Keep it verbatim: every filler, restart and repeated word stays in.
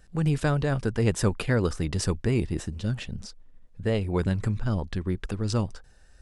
When he found out that they had so carelessly disobeyed his injunctions, they were then compelled to reap the result.